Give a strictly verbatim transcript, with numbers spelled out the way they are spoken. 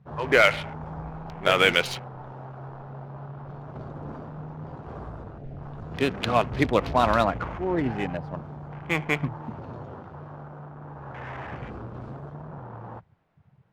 Oh gosh. No, they missed. Good God, people are flying around like crazy in this one.